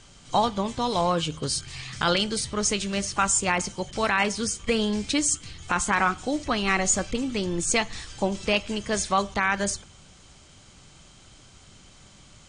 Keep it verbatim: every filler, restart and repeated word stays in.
odontológicos. Além dos procedimentos faciais e corporais, os dentes passaram a acompanhar essa tendência com técnicas voltadas